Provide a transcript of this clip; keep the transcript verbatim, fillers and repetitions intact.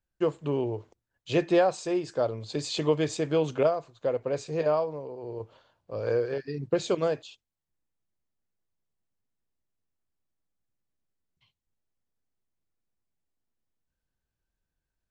do G T A seis, cara. Não sei se chegou a ver, você vê os gráficos, cara. Parece real. no- É, é- é impressionante.